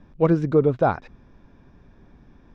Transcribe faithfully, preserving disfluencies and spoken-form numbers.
What is the good of that?